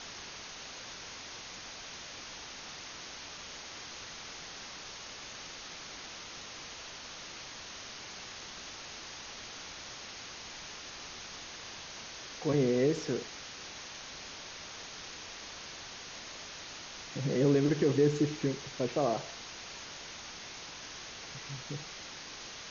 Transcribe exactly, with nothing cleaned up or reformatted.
Conheço. Eu lembro que eu vi esse filme. Pode falar.